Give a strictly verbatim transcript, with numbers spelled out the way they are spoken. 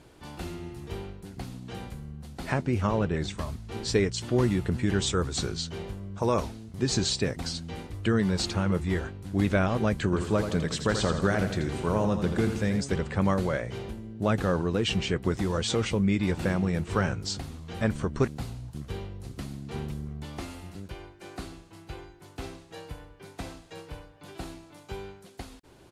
Happy holidays from Say It's For You Computer Services. Hello, this is Styx. During this time of year, we vowed like to reflect and express our gratitude for all of the good things that have come our way. Like our relationship with you, our social media family and friends. And for put